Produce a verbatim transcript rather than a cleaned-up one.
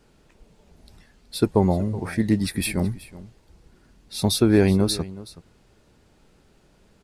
Cependant, au fil des discussions, Sanseverino s'approcha de Dom Claude.